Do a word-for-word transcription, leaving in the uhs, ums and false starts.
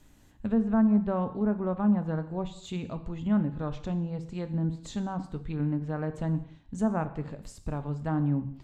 Wezwanie do uregulowania zaległości opóźnionych roszczeń jest jednym z trzynastu pilnych zaleceń zawartych w sprawozdaniu.